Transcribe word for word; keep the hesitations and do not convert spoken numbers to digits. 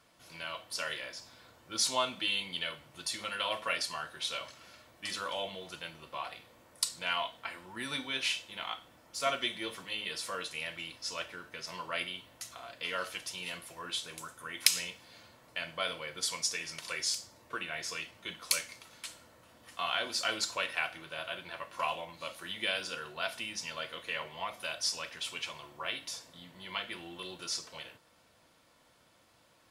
No, sorry guys. This one being, you know, the two hundred dollar price mark or so. These are all molded into the body. Now, I really wish, you know, it's not a big deal for me as far as the ambi selector because I'm a righty. Uh, A R fifteen M fours, they work great for me. And by the way, this one stays in place pretty nicely. Good click. Uh, I was I was quite happy with that. I didn't have a problem. But for you guys that are lefties and you're like, okay, I want that selector switch on the right, you, you might be a little disappointed.